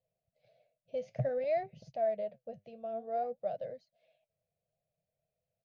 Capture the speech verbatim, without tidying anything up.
His career started with the Monroe Brothers.